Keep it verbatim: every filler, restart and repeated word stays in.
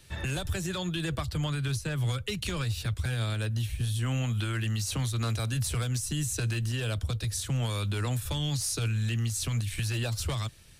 La présidente du département des Deux-Sèvres écœurée après la diffusion de l'émission Zone Interdite sur M six dédiée à la protection de l'enfance. L'émission diffusée hier soir